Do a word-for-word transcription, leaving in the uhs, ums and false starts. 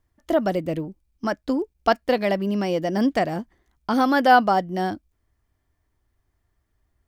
ಪತ್ರ ಬರೆದರು ಮತ್ತು ಪತ್ರಗಳ ವಿನಿಮಯದ ನಂತರ ಅಹಮದಾಬಾದ್‌ನ